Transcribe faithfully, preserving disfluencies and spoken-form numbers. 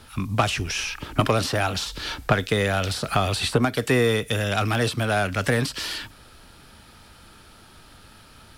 baixos, no poden ser alts, perquè els, el sistema que té eh, el Maresme de, de trens